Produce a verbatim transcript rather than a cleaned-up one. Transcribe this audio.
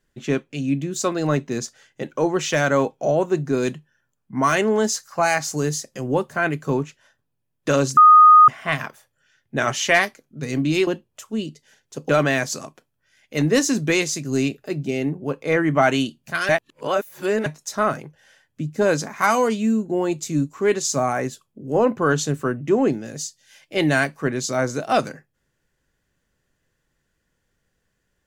and you do something like this and overshadow all the good, mindless, classless, and what kind of coach does the have? Now, Shaq, the N B A, would tweet to dumbass up. And this is basically, again, what everybody kind of in at the time. Because how are you going to criticize one person for doing this and not criticize the other?